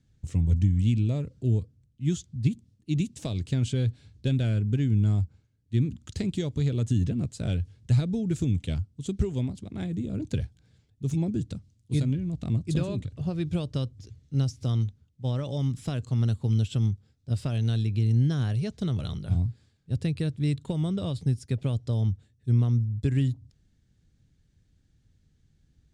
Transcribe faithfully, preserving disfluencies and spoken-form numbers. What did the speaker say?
från vad du gillar. Och just ditt, i ditt fall kanske den där bruna, det tänker jag på hela tiden att så här, det här borde funka. Och så provar man, så bara, nej det gör inte det. Då får man byta. Och sen I, är det något annat idag som funkar. Idag har vi pratat nästan bara om färgkombinationer som där färgerna ligger i närheten av varandra. Ja. Jag tänker att vi i ett kommande avsnitt ska prata om hur man bryter